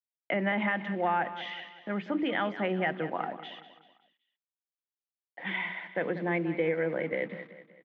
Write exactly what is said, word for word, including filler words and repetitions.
and I had to watch, there was something else I had to watch that was ninety day related.